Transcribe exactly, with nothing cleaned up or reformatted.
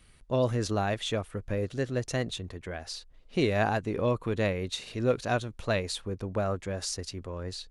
All his life Joffre paid little attention to dress. Here, at the awkward age, he looked out of place with the well-dressed city boys.